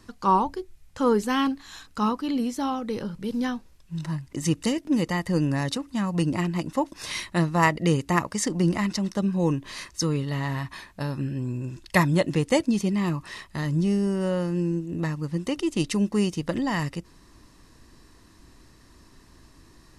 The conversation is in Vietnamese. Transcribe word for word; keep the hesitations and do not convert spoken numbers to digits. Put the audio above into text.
có cái thời gian, có cái lý do để ở bên nhau. Vâng, dịp Tết người ta thường chúc nhau bình an hạnh phúc, và để tạo cái sự bình an trong tâm hồn, rồi là uh, cảm nhận về Tết như thế nào, uh, như bà vừa phân tích ý, thì chung quy thì vẫn là cái